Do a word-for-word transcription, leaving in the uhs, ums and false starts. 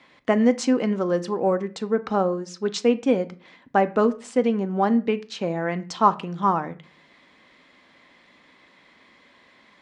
Then the two invalids were ordered to repose, which they did by both sitting in one big chair and talking hard.